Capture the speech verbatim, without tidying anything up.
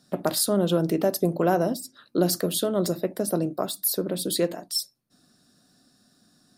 A persones o entitats vinculades, les que ho són als efectes de l'impost sobre societats.